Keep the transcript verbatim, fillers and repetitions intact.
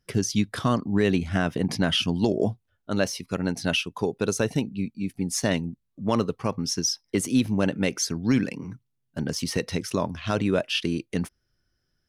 because you can't really have international law unless you've got an international court. But as I think you, you've been saying, one of the problems is, is even when it makes a ruling, and as you say, it takes long, how do you actually enforce